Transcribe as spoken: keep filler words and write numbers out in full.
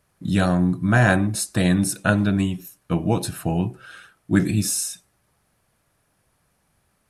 Young man stands underneath a waterfall with his